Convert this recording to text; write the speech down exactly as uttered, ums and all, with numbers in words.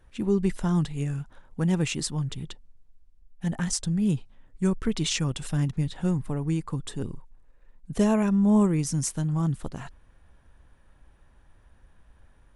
She will be found here whenever she's wanted. And as to me, you're pretty sure to find me at home for a week or two. There are more reasons than one for that.